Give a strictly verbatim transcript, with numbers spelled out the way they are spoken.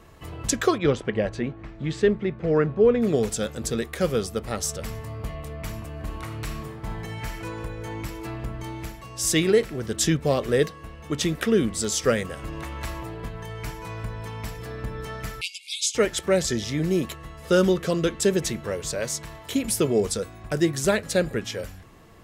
To cook your spaghetti, you simply pour in boiling water until it covers the pasta. Seal it with a two-part lid, which includes a strainer. Pasta Express's unique thermal conductivity process keeps the water at the exact temperature